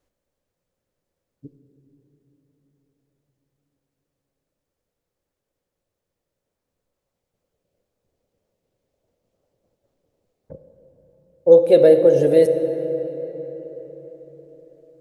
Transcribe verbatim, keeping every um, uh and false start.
Ok, bah écoute, je vais